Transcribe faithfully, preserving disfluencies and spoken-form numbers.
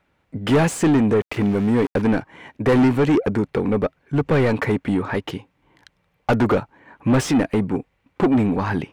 Gas cylinder ꯊꯤꯟꯕ ꯃꯤꯑꯣꯏ ꯑꯗꯨꯅ ꯗꯦꯂꯤꯚꯔꯤ ꯑꯗꯨ ꯇꯧꯅꯕ ꯂꯨꯄꯥ ꯌꯥꯡꯈꯩ ꯄꯤꯌꯨ ꯍꯥꯏꯈꯤ, ꯑꯗꯨꯒ ꯃꯁꯤꯅ ꯑꯩꯕꯨ ꯄꯨꯛꯅꯤꯡ ꯋꯥꯍꯜꯂꯤ꯫